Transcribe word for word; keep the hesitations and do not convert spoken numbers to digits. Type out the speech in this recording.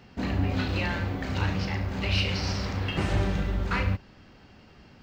I'm young, I was ambitious. I